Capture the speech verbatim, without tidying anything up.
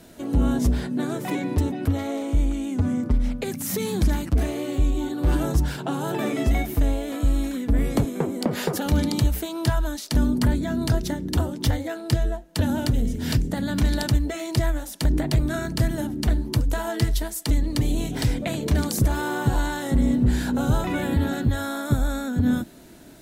It was nothing to play with. It seems like pain was always your favorite. So when your finger mash down triangle chat, oh triangular love is. Tell me loving dangerous, better hang on to love and put all your trust in me. Ain't no starting over, no, no.